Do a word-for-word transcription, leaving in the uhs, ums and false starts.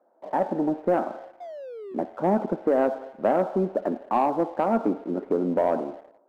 Even myself. My cortical cells well sees and also garbage in the human body.